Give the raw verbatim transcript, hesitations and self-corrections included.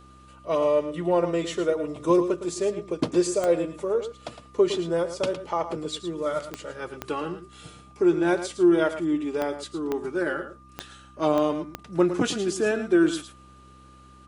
Um, you want to make sure that when you go to put this in, you put this side in first, push in that side, pop in the screw last, which I haven't done. Put in that screw after you do that screw over there. Um, when pushing this in, there's